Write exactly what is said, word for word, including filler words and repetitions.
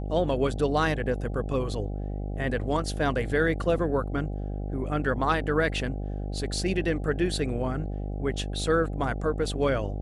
Alma was delighted at the proposal, and at once found a very clever workman who, under my direction, succeeded in producing one which served my purpose well.